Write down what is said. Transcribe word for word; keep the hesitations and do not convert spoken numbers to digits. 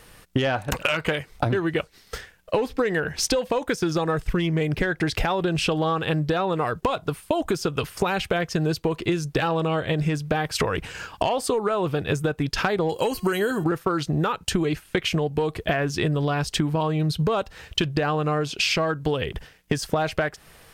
Yeah. Okay, I'm... here we go. Oathbringer still focuses on our three main characters, Kaladin, Shallan, and Dalinar, but the focus of the flashbacks in this book is Dalinar and his backstory. Also relevant is that the title, Oathbringer, refers not to a fictional book as in the last two volumes, but to Dalinar's Shard Blade. His flashbacks